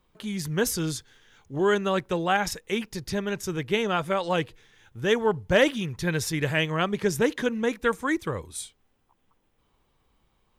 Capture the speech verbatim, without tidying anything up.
Kentucky's misses were in the, like the last eight to ten minutes of the game. I felt like they were begging Tennessee to hang around because they couldn't make their free throws.